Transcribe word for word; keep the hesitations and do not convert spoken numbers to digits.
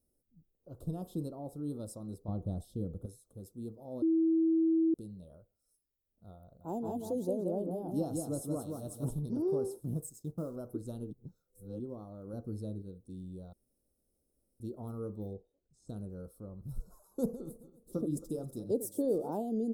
a connection that all three of us on this podcast share because because we have all been there. Uh, I'm, I'm actually there right now. Yes, yes that's, that's right. right. That's right. And of course, Francis, you are a representative. You are a representative, the uh, the honorable senator from from East Hampton. It's true. I am in